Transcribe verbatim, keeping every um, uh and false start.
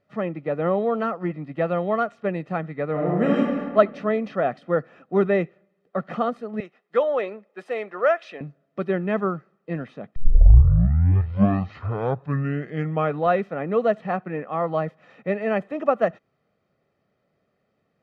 praying together, and we're not reading together, and we're not spending time together, and we're really like train tracks where, where they are constantly going the same direction, but they're never intersecting. That's happening in my life, and I know that's happening in our life, and, and I think about that.